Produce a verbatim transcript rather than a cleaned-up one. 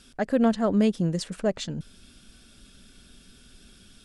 I could not help making this reflection.